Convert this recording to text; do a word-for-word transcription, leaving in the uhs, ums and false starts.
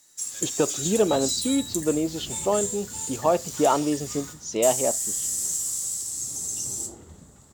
Ich gratuliere meinen südsudanesischen Freunden, die heute hier anwesend sind, sehr herzlich.